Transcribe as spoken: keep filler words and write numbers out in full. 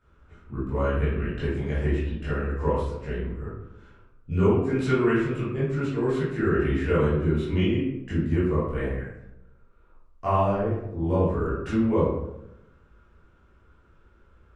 replied Henry, taking a hasty turn across the chamber. "No considerations of interest or security shall induce me to give up Anne. I love her too well."